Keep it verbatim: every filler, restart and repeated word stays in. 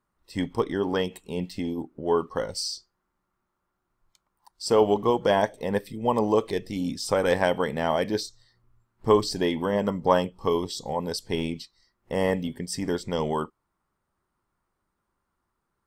to put your link into WordPress. So we'll go back, and if you want to look at the site I have right now, I just posted a random blank post on this page, and you can see there's no WordPress.